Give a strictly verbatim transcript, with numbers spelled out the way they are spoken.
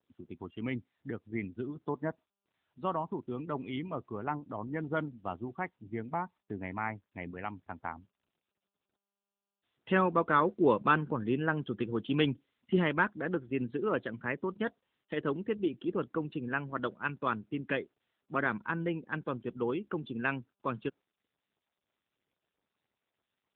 Chủ tịch Hồ Chí Minh được gìn giữ tốt nhất. Do đó, Thủ tướng đồng ý mở cửa lăng đón nhân dân và du khách viếng Bác từ ngày mai, ngày mười lăm tháng tám. Theo báo cáo của Ban Quản lý Lăng Chủ tịch Hồ Chí Minh, thi hài Bác đã được gìn giữ ở trạng thái tốt nhất, hệ thống thiết bị kỹ thuật công trình lăng hoạt động an toàn, tin cậy, bảo đảm an ninh an toàn tuyệt đối công trình lăng, quảng trường.